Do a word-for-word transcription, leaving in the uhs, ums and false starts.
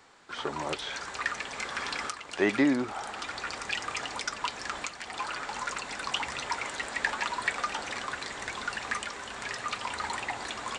so much. They do.